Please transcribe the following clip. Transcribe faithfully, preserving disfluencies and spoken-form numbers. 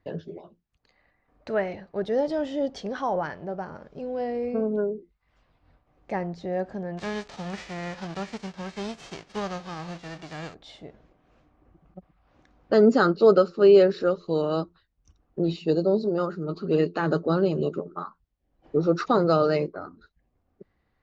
是吗？对，我觉得就是挺好玩的吧，因为嗯感觉可能就是同时很多事情同时一起做的话，会觉得比较有趣。那你想做的副业是和你学的东西没有什么特别大的关联那种吗？比如说创造类的。